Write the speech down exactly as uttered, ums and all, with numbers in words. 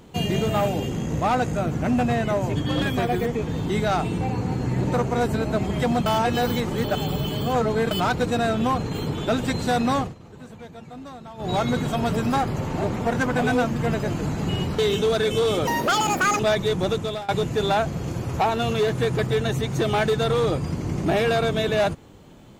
ಇದು ನಾವು ಬಹಳ ಖಂಡನೆ ನಾವು ಈಗ ಉತ್ತರ ಪ್ರದೇಶದಿಂದ ಮುಖ್ಯಮಂತ್ರಿ ಶ್ರೀ ನಾಲ್ಕು ಜನರನ್ನು ಗಲ್ ಶಿಕ್ಷೆಯನ್ನು ವಿಧಿಸಬೇಕಂತಂದು ನಾವು ವಾಲ್ಮೀಕಿ ಸಮಾಜದಿಂದ ಪ್ರತಿಭಟನೆಯನ್ನು ಹಮ್ಮಿಕೊಂಡಿದ್ದೇವೆ. ಇದುವರೆಗೂ ಬದುಕಲು ಆಗುತ್ತಿಲ್ಲ. ಕಾನೂನು ಎಷ್ಟೇ ಕಠಿಣ ಶಿಕ್ಷೆ ಮಾಡಿದರೂ ಮಹಿಳೆಯರ ಮೇಲೆ